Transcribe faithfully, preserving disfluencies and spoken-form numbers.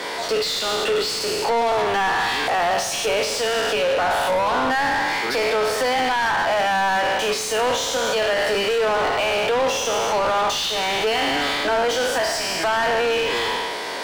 στήξεων τουριστικών ε, σχέσεων και επαφών και το θέμα ε, της θεώρησης των διαβατηρίων εντός των χωρών Schengen νομίζω θα συμβάλλει